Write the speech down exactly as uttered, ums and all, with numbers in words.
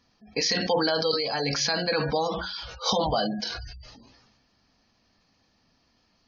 es el poblado de Alexander von Humboldt.